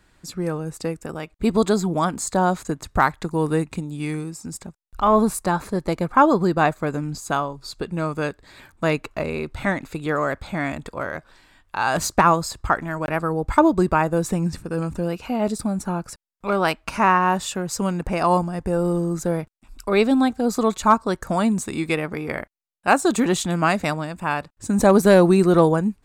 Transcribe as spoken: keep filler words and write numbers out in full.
It's realistic that like people just want stuff that's practical they can use and stuff. All the stuff that they could probably buy for themselves, but know that like a parent figure or a parent or a spouse, partner, whatever, will probably buy those things for them if they're like, hey, I just want socks. Or like cash or someone to pay all my bills, or or even like those little chocolate coins that you get every year. That's a tradition in my family I've had since I was a wee little one.